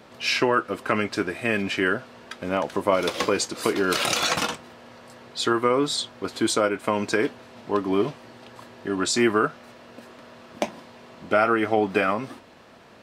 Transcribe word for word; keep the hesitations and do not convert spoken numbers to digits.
short of coming to the hinge here, and that will provide a place to put your servos with two-sided foam tape or glue, your receiver, battery hold down,